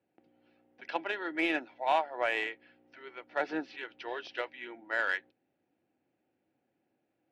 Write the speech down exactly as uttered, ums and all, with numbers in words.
The company remained in Hawaii through the presidency of George W. Merritt.